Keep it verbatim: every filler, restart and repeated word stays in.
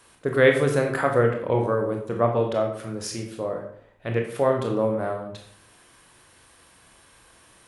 The grave was then covered over with the rubble dug from the seafloor, and it formed a low mound.